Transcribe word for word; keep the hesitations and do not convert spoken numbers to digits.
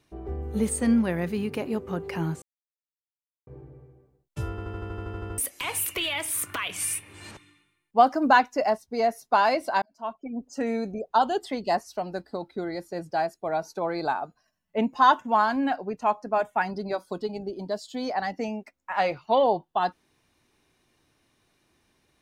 Listen wherever you get your podcasts. S B S Spice. Welcome back to S B S Spice. I'm talking to the other three guests from the Co-Curious' Diaspora Story Lab. In part one, we talked about finding your footing in the industry, and I think, I hope, part